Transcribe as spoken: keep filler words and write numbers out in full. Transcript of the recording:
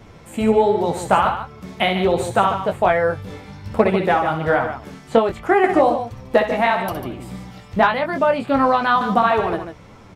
fuel will stop and you'll stop the fire putting it down on the ground. So it's critical that they have one of these. Not everybody's going to run out and buy one of them.